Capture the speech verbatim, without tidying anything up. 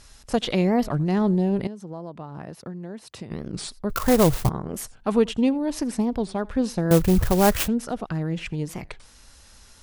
Such airs are now known as lullabies or nurse tunes or cradle songs, of which numerous examples are preserved in collections of Irish music.